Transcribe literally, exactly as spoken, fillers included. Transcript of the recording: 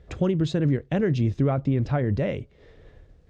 twenty percent of your energy throughout the entire day.